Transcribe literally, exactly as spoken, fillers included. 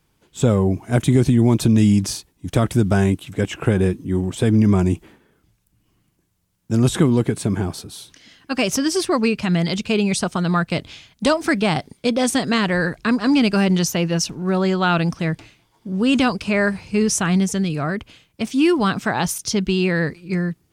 So after you go through your wants and needs, you've talked to the bank, you've got your credit, you're saving your money, then let's go look at some houses. Okay, so this is where we come in, educating yourself on the market. Don't forget, it doesn't matter. I'm, I'm going to go ahead and just say this really loud and clear. We don't care whose sign is in the yard. If you want for us to be your your